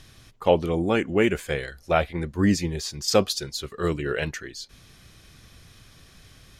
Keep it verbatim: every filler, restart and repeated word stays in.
called it a lightweight affair lacking the breeziness and substance of earlier entries.